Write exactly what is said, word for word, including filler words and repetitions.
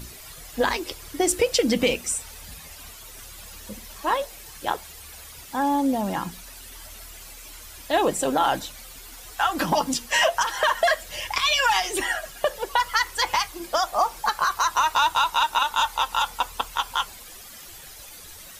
like this picture depicts. Hi, yep, and there we are. Oh, it's so large. Oh God. Anyways, that's a handle.